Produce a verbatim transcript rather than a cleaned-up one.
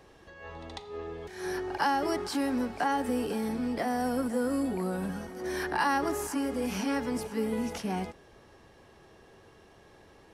I would dream about the end of the world. I would see the heavens be cat.